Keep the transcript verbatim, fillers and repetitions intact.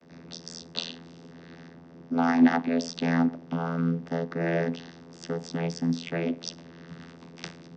just line up your stamp on the grid so it's nice and straight.